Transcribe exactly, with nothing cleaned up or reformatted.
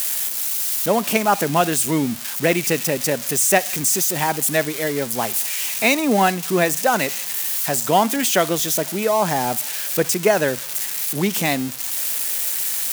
No one came out their mother's womb ready to, to, to, to set consistent habits in every area of life. Anyone who has done it has gone through struggles just like we all have, but together we can